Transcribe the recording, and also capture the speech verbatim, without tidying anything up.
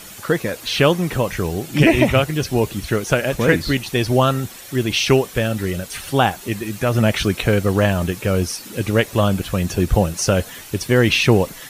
cricket. Sheldon Cottrell, yeah. if I can just walk you through it. So at Trent Bridge, there's one really short boundary and it's flat. It, it doesn't actually curve around. It goes a direct line between two points. So it's very short.